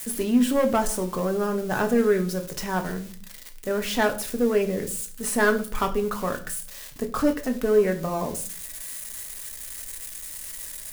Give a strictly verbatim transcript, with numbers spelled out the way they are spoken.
There was the usual bustle going on in the other rooms of the tavern. There were shouts for the waiters, the sound of popping corks, the click of billiard balls,